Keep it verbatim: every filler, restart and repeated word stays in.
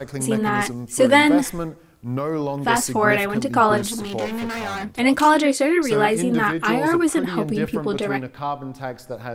Seen that. So then, no fast forward, I went to college, majoring in I R. And in college, I started realizing so that I R wasn't helping people directly.